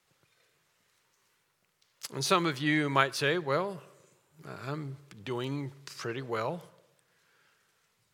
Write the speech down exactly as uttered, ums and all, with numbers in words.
And some of you might say, well, I'm doing pretty well.